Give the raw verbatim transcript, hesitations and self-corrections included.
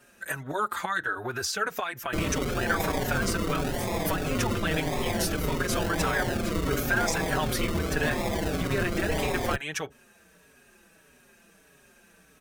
and work harder with a certified financial planner from Facet Wealth. Financial planning used to focus on retirement, but Facet helps you with today. You get a dedicated financial